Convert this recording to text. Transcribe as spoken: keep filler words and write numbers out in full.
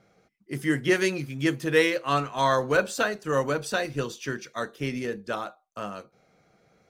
If you're giving, you can give today on our website, through our website, hills church arcadia dot